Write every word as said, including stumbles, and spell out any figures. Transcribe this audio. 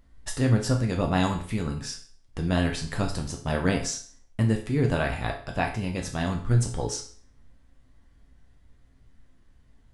stammered something about my own feelings, the manners and customs of my race, and the fear that I had of acting against my own principles.